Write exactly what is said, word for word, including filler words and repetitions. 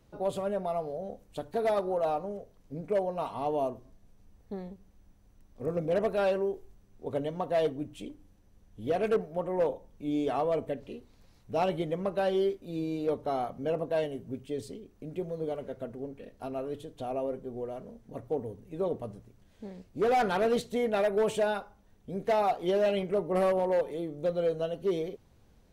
కోసమనే మనము చక్కగా కూడాను ఇంట్లో ఉన్న ఆవాలు, రెండు మిరపకాయలు, ఒక నిమ్మకాయ గుచ్చి ఎర్రటి మూటలో ఈ ఆవాలు కట్టి దానికి నిమ్మకాయ ఈ యొక్క మిరపకాయని గుచ్చేసి ఇంటి ముందు కనుక కట్టుకుంటే ఆ నరదిష్టి చాలా వరకు కూడాను వర్కౌట్ అవుతుంది. ఇది ఒక పద్ధతి. ఇలా నరదిష్టి, నరఘోష, ఇంకా ఏదైనా ఇంట్లో గృహంలో ఇబ్బందులు దానికి